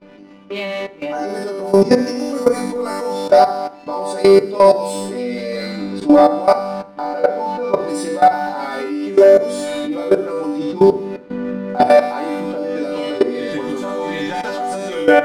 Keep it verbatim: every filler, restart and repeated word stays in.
Vamos a ir todos en su agua hasta el punto donde se va a ir lejos y va a haber una multitud. Ahí justamente la